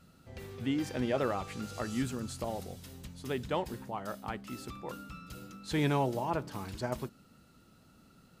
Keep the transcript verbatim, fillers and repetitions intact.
These and the other options are user installable, so they don't require I T support. So you know, a lot of times applications